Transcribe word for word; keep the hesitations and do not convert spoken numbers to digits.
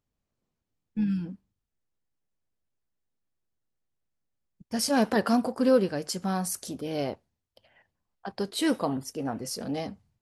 うん。私はやっぱり韓国料理が一番好きで、あと中華も好きなんですよね。